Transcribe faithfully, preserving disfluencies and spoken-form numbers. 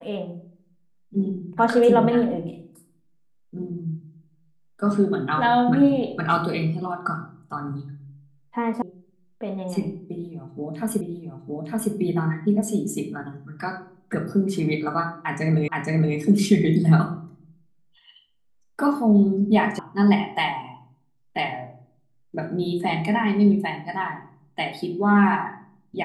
เองอืมเพราะชีวิตเราไม่ก็จริงนะมีอย่างอื่นไงอืมก็คือเหมือนเราแล้วเหมือนพี่เหมือนเอาตัวเองให้รอดก่อนตอนนี้ใช่ใช่เป็นยังไงสิบปีเหรอโหถ้าสิบปีเหรอโหถ้าสิบปีตอนนั้นพี่ก็สี่สิบแล้วนะมันก็เกือบครึ่งชีวิตแล้วป่ะอาจจะเลยอาจจะเลยครึ่งชีวิตแล้ว ก็คงอยากจะนั่นแหละแต่แต่แบบมีแฟนก็ได้ไม่มีแฟนก็ได้แต่คิดว่า